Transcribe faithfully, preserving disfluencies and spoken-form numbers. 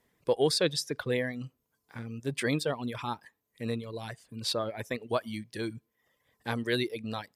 but also just declaring um, the dreams that are on your heart and in your life. And so I think what you do um, really ignites